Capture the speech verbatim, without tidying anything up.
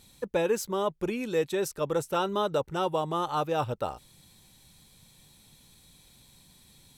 પેરિસમાં pre Lachaise કબ્રસ્તાનમાં દફનાવવામાં આવ્યા હતા.